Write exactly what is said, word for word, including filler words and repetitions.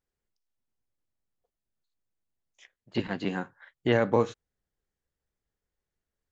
जी हाँ, जी हाँ। यह बहुत